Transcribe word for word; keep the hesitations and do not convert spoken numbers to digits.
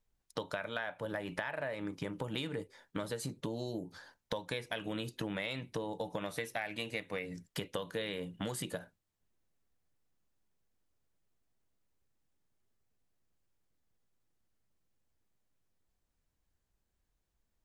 tocar la, pues, la guitarra en mis tiempos libres. No sé si tú toques algún instrumento o conoces a alguien que, pues, que toque música.